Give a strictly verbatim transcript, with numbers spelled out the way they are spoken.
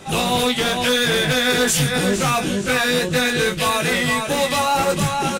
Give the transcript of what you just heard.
دعای عشق رب دلبری بود